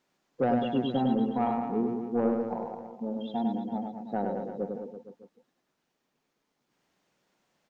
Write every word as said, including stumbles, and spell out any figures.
短序山梅花为虎耳草科山梅花属下的一个种。